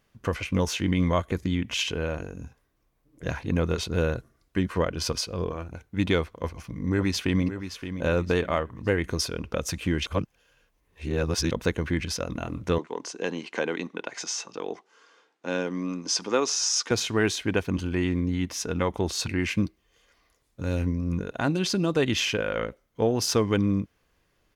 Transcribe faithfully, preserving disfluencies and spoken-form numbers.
professional streaming market, the huge, uh, yeah, you know, there's uh, big providers of uh, video of, of movie streaming. Movie streaming. Uh, they are very concerned about security. Yeah, they set up their computers and, and don't want any kind of internet access at all. Um, so for those customers, we definitely need a local solution. Um, and there's another issue also when